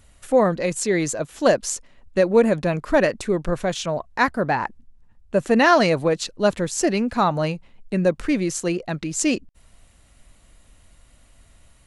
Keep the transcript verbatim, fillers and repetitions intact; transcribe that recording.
formed a series of flips that would have done credit to a professional acrobat, the finale of which left her sitting calmly in the previously empty seat.